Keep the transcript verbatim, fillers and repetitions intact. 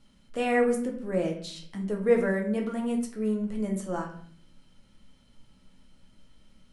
There was the bridge and the river nibbling its green peninsula.